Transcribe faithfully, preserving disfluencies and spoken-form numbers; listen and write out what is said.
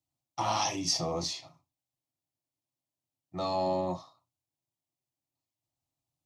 Ay, socio. No.